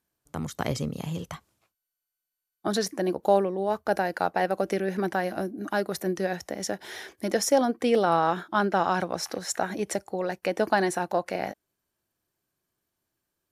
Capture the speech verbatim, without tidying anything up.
luottamusta esimiehiltä. On se sitten niin kuin koululuokka tai päiväkotiryhmä tai aikuisten työyhteisö. Niin jos siellä on tilaa antaa arvostusta itse kullekin, että jokainen saa kokea